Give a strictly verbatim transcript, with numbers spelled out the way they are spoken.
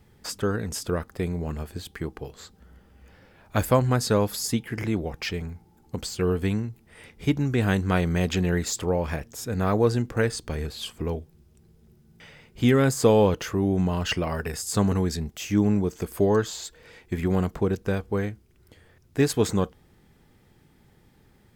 instructing one of his pupils. I found myself secretly watching, observing, hidden behind my imaginary straw hats, and I was impressed by his flow. Here I saw a true martial artist, someone who is in tune with the force, if you want to put it that way. This was not